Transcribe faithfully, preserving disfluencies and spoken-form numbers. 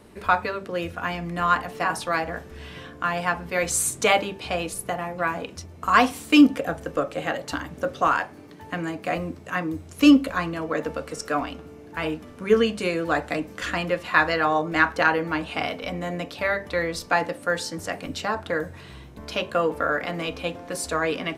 Popular belief, I am not a fast writer. I have a very steady pace that I write. I think of the book ahead of time, the plot. I'm like, I, I think I know where the book is going. I really do, like I kind of have it all mapped out in my head. And then the characters by the first and second chapter take over and they take the story in a